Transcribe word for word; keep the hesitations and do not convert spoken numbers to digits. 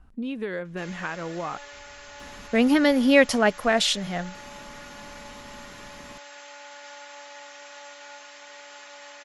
Neither of them had a watch. Bring him in here till I question him.